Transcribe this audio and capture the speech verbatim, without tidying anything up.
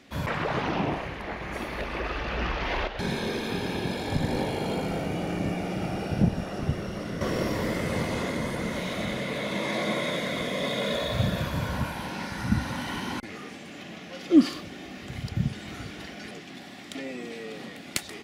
Oof.